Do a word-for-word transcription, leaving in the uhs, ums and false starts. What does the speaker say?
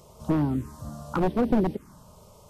Um, I was looking at